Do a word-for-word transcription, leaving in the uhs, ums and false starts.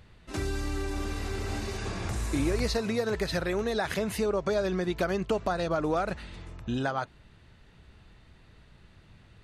Y hoy es el día en el que se reúne la Agencia Europea del Medicamento para evaluar la vacuna